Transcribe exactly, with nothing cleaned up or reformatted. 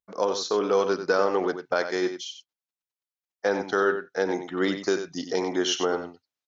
also loaded down with baggage, entered and greeted the Englishman.